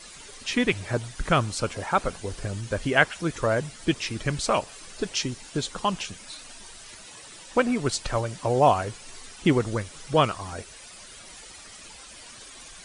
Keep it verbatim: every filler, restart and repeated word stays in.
Cheating had become such a habit with him that he actually tried to cheat himself, to cheat his conscience. When he was telling a lie, he would wink one eye.